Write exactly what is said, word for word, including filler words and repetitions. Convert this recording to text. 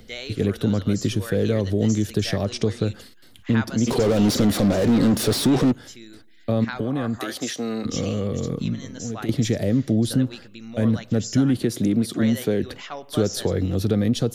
elektromagnetische Felder, Wohngifte, Schadstoffe und Mikroorganismen vermeiden und versuchen, ähm, ohne, einen technischen, äh, ohne technische Einbußen ein natürliches Lebensumfeld zu erzeugen. Also der Mensch hat